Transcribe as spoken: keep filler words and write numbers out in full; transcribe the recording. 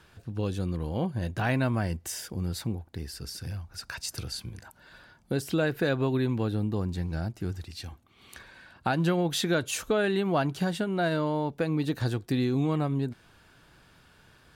그 버전으로 다이너마이트 오늘 선곡돼 있었어요. 그래서 같이 들었습니다. 웨스트라이프 에버그린 버전도 언젠가 띄워드리죠. 안정옥 씨가 추가열님 완쾌하셨나요? 백뮤직 가족들이 응원합니다.